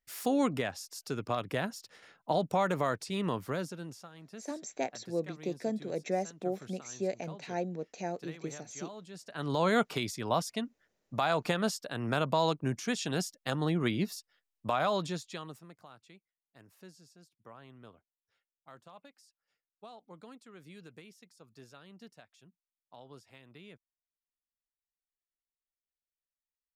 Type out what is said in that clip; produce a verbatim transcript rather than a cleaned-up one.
four guests to the podcast, all part of our team of resident scientists. Some steps will be taken to address both next year, and time will tell if they succeed. Geologist and lawyer Casey Luskin, biochemist and metabolic nutritionist Emily Reeves, biologist Jonathan McClatchy, and physicist Brian Miller. Our topics? Well, we're going to review the basics of design detection, always handy if